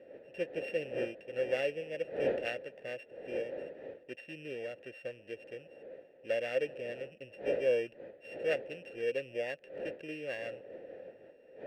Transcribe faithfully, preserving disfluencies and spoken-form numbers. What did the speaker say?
He took the same route, and arriving at a footpath across the fields, which he knew after some distance, let out again into the road, struck into it, and walked quickly on.